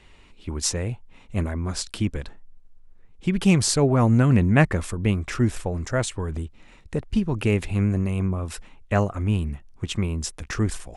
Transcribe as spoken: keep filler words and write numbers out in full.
he would say, and I must keep it. He became so well known in Mecca for being truthful and trustworthy that people gave him the name of El Amin, which means the truthful.